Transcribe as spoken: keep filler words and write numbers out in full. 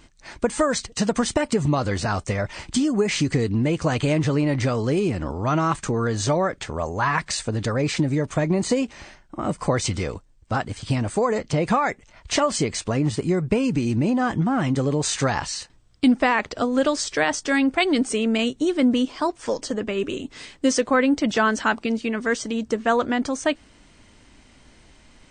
But first, to the prospective mothers out there, do you wish you could make like Angelina Jolie and run off to a resort to relax for the duration of your pregnancy? Well, of course you do. But if you can't afford it, take heart. Chelsea explains that your baby may not mind a little stress. In fact, a little stress during pregnancy may even be helpful to the baby. This according to Johns Hopkins University developmental psych-